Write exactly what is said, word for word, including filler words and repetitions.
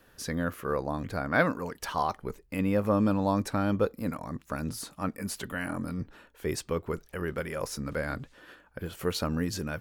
singer for a long time. I haven't really talked with any of them in a long time, but, you know, I'm friends on Instagram and Facebook with everybody else in the band. I just, for some reason, I've